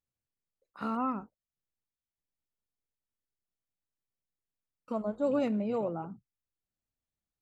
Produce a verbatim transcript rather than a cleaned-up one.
啊，可能就会没有了。